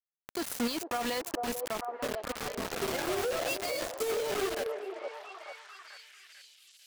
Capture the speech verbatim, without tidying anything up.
Тут СМИ справляется быстро.